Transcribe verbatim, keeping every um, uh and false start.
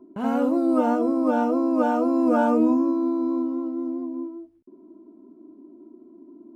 Au, au, au, au, au.